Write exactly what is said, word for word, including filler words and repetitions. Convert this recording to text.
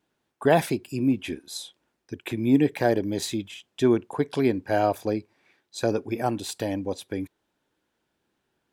Graphic images that communicate a message, do it quickly and powerfully so that we understand what's being said.